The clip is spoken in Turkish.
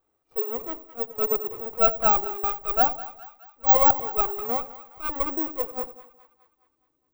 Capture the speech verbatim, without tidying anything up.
Şeyin üstünde de bir imtiyaz sağladığından sonra ben yapmayacağım bunu. Sen bunu bilirsin.